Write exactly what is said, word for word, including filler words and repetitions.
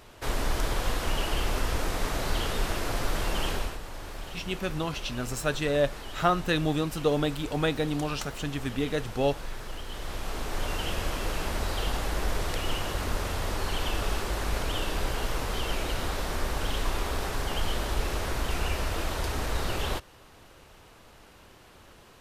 Jakieś niepewności na zasadzie Hunter mówiący do Omegi: Omega, nie możesz tak wszędzie wybiegać, bo